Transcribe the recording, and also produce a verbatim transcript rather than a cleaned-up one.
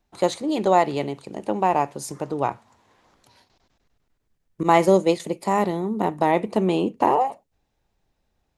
Porque eu acho que ninguém doaria, né? Porque não é tão barato assim pra doar. Mas eu vejo e falei, caramba, a Barbie também tá.